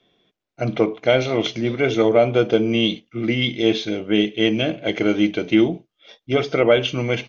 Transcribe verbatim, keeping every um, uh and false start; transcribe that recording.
En tot cas, els llibres hauran de tenir l'I S B N acreditatiu i els treballs només